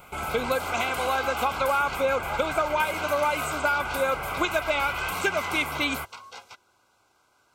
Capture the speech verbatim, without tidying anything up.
Two loops for Hamill over the top to Armfield, who's away to the races. Armfield with a bounce to the fifty.